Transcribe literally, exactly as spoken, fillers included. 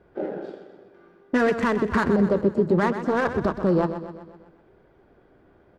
Maritime Department Deputy Director, Doctor Yap.